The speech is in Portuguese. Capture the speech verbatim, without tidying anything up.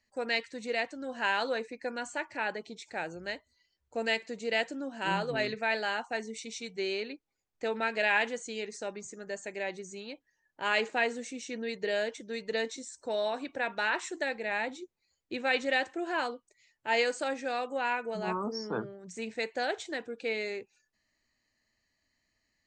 conecto direto no ralo, aí fica na sacada aqui de casa, né? Conecto direto no ralo, uhum. aí ele vai lá, faz o xixi dele, tem uma grade, assim, ele sobe em cima dessa gradezinha, aí faz o xixi no hidrante, do hidrante escorre pra baixo da grade e vai direto pro ralo. Aí eu só jogo água lá Nossa. com desinfetante, né? Porque